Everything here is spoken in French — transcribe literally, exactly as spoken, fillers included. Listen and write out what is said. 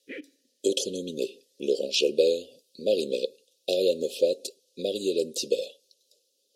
Autres nominés: Laurence Jalbert, Marie May, Ariane Moffat, Marie-Hélène Thibert.